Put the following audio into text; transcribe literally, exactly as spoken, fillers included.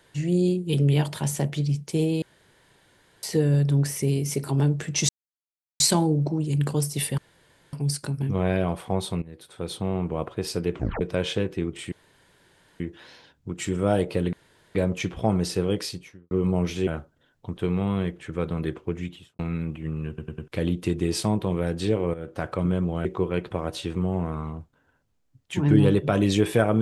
produits et une meilleure traçabilité. Ce- Donc, c'est, c'est quand même plus tu sens au goût, il y a une grosse différence quand même. Ouais, en France, on est de toute façon. Bon, après, ça dépend ce que tu achètes et où tu, où tu vas et quelle gamme tu prends. Mais c'est vrai que si tu veux manger euh, contentement et que tu vas dans des produits qui sont d'une qualité décente, on va dire, tu as quand même, ouais, correct comparativement. un- Tu Ouais, peux y non. aller pas les yeux fermés.